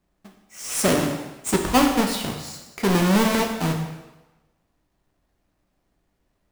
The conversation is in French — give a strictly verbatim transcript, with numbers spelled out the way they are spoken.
C'est, c'est prendre conscience que le moment est.